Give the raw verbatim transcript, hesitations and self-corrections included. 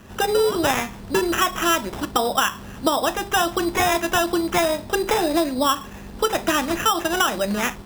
ก็นี่ไงดิ้นพลาดพลาดอยู่ที่โต๊ะอ่ะบอกว่าจะเจอคุณเจจะเจอคุณเจคุณเจอะไรวะผู้จัดการไม่เข้าซะหน่อยวันนี้